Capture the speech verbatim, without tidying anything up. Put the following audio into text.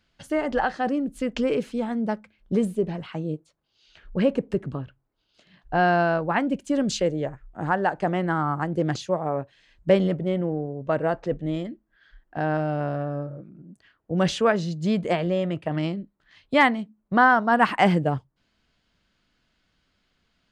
تساعد الآخرين، تصير تلاقي في عندك لذة بهالحياة وهيك بتكبر. أه وعندي كتير مشاريع هلأ كمان، عندي مشروع بين لبنان وبرات لبنان، أه ومشروع جديد إعلامي كمان، يعني ما ما رح أهدى.